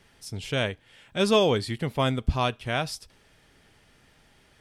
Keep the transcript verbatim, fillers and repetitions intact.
and Shay. As always, you can find the podcast